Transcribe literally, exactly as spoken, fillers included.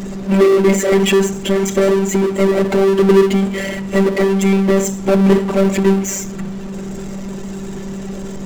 Fairness and transparency and accountability, and engenders public confidence.